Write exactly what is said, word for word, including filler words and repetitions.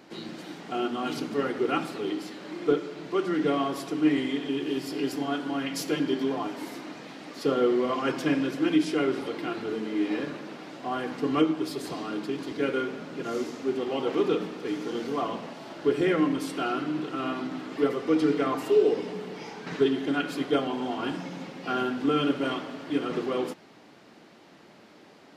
and I have some very good athletes. But Budgerigards to me is, is like my extended life. So uh, I attend as many shows as I can within a year. I promote the society together, you know, with a lot of other people as well. We're here on the stand. Um, we have a Budgerigard forum that you can actually go online and learn about, you know, the welfare.